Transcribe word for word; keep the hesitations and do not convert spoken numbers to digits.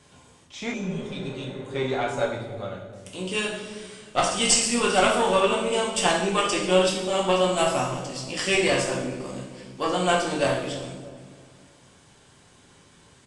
چی خیلی عصبیت میکنه؟ اینکه وقتی یه چیزی به طرف مقابلم میگم چندین بار تکرارش میکنم بازم نفهمتش، این خیلی عصبی میکنه، بازم نتونه درکش کنه.